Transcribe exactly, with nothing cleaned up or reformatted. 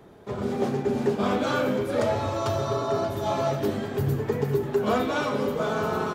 Ọlọ́run tó